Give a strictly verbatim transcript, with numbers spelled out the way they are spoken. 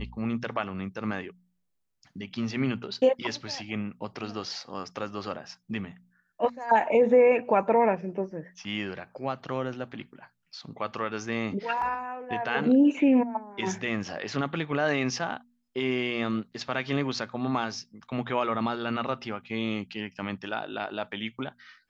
hay como un intervalo, un intermedio de quince minutos y después siguen otros dos, otras dos horas. Dime. O sea, es de cuatro horas entonces. Sí, dura cuatro horas la película. Son cuatro horas de, wow, de tan... Buenísima. Es densa, es una película densa, eh, es para quien le gusta como más, como que valora más la narrativa que, que directamente la, la, la película.